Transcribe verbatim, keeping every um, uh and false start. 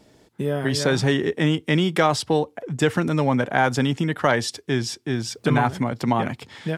Yeah, where he yeah. says, hey, any any gospel different than the one that adds anything to Christ is is demonic. anathema, demonic. Yeah. Yeah.